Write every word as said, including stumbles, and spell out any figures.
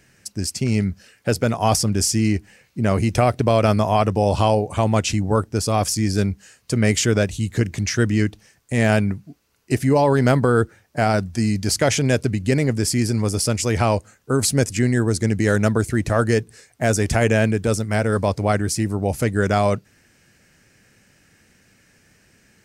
This team has been awesome to see. You know, he talked about on the Audible how how much he worked this offseason to make sure that he could contribute. And if you all remember, uh, the discussion at the beginning of the season was essentially how Irv Smith Junior was going to be our number three target as a tight end. It doesn't matter about the wide receiver. We'll figure it out.